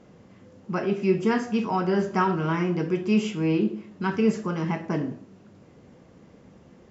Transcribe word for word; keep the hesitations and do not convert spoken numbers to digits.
but if you just give orders down the line the British way nothing's gonna happen